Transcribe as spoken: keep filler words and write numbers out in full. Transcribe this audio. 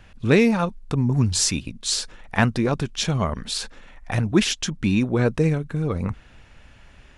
Lay out the moon seeds and the other charms, and wish to be where they are going.